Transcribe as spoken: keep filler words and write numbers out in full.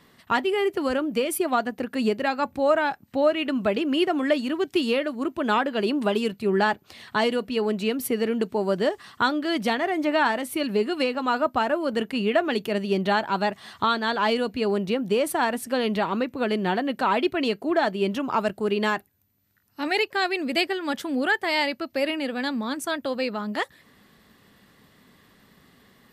அதிகரித்து வரும் தேசியவாதத்திற்கு எதிராக போரா போரிடும்படி மீதமுள்ள இருபத்தி ஏழு உறுப்பு நாடுகளையும் வலியுறுத்தியுள்ளார். ஐரோப்பிய ஒன்றியம் சிதறுண்டு போவது அங்கு ஜனரஞ்சக அரசியல் வெகு வேகமாக பரவுவதற்கு இடமளிக்கிறது என்றார் அவர். ஆனால் ஐரோப்பிய ஒன்றியம் தேச அரசுகள் என்ற அமைப்புகளின் நலனுக்கு அடிபணியக்கூடாது என்றும் அவர் கூறினார். அமெரிக்காவின் விதைகள் மற்றும் உர தயாரிப்பு பெருநிறுவனம் மான்சான்டோவை வாங்க